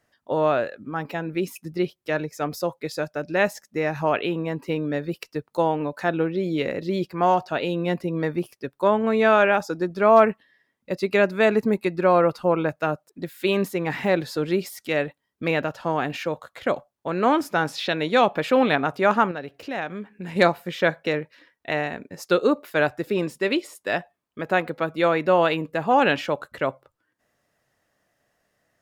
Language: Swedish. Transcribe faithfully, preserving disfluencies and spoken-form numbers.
Och man kan visst dricka liksom sockersötad läsk. Det har ingenting med viktuppgång, och kaloririk mat har ingenting med viktuppgång att göra. Så det drar, jag tycker att väldigt mycket drar åt hållet att det finns inga hälsorisker med att ha en tjock kropp. Och någonstans känner jag personligen att jag hamnar i kläm när jag försöker eh, stå upp för att det finns det visst det. Med tanke på att jag idag inte har en tjock kropp.